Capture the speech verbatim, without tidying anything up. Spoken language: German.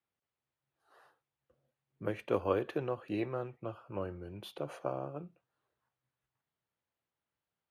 Möchte heute noch jemand nach Neumünster fahren?